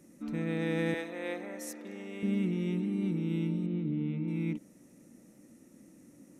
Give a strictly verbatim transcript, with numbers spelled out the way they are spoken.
Te Spirit.